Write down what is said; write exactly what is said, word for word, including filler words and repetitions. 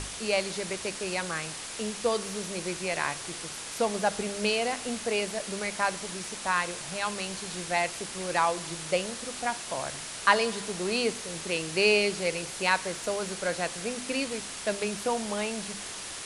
e L G B T Q I A mais, em todos os níveis hierárquicos. Somos a primeira empresa do mercado publicitário realmente diversa e plural de dentro para fora. Além de tudo isso, empreender, gerenciar pessoas e projetos incríveis, também sou mãe de